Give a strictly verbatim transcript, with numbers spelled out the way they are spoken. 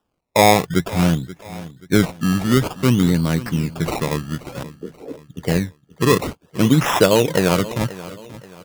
all the time. It's easiest for me and my team to sell this, okay? And we sell a lot of tests